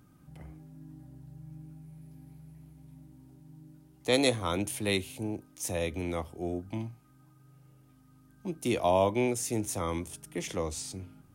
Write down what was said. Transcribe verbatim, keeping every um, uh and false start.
Deine Handflächen zeigen nach oben und die Augen sind sanft geschlossen.